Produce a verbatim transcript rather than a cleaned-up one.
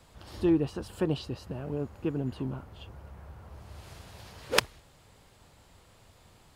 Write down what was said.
Let's do this, let's finish this now, we're giving them too much.